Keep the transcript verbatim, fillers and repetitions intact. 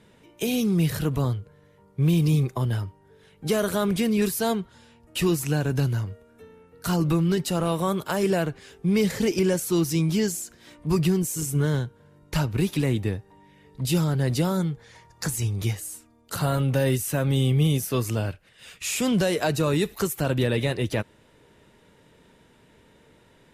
eng mehribon mening onam. Gar g'amgin yursam ko'zlarida nam. Qalbimni charog'on aylar mehri ila so'zingiz. Bugun sizni tabriklaydi jonajon qizingiz. Qanday samimiy so'zlar. Shunday ajoyib qiz tarbiyalagan ekan.